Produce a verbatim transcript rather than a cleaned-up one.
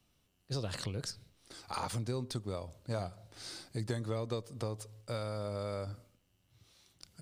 Is dat eigenlijk gelukt? Ah, van deel natuurlijk wel, ja. Ik denk wel dat... dat uh,